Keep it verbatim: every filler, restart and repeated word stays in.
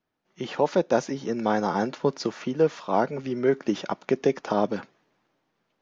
Ich hoffe, dass ich in meiner Antwort so viele Fragen wie möglich abgedeckt habe.